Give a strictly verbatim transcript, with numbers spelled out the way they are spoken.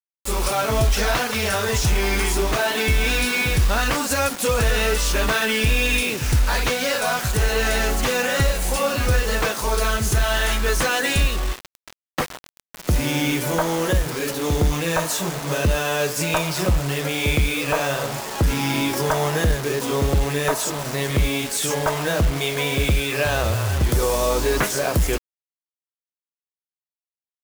تو خراب کردی همه چیزو ولی هنوزم تو عشق منی. اگه یه وقت دلت گرفت قول بده به خودم زنگ بزنی. دیوونه بدون تو من از اینجا نمیرم. دیوونه بدون تو نمیتونم میمیرم. یادت رفت